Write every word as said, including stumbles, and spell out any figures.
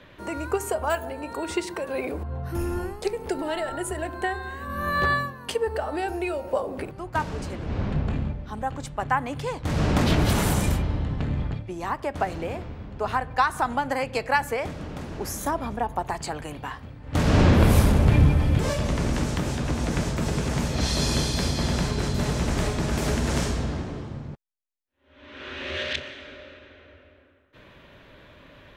जिंदगी को संवारने की कोशिश कर रही हूँ, लेकिन तुम्हारे आने से लगता है कि मैं कामयाब नहीं हो पाऊंगी। तू का पूछे? हमरा कुछ पता नहीं के? बियाह के पहले तोहार का संबंध रहे केकरा से, उस सब हमरा पता चल गई बा।